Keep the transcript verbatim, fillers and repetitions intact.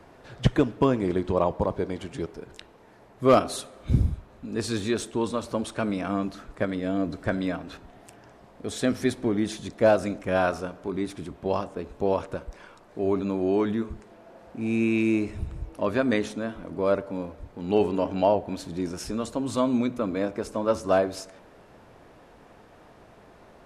de campanha eleitoral propriamente dita? Vamos. Nesses dias todos nós estamos caminhando, caminhando, caminhando. Eu sempre fiz política de casa em casa, política de porta em porta, olho no olho e, obviamente, né, agora com o novo normal, como se diz assim, nós estamos usando muito também a questão das lives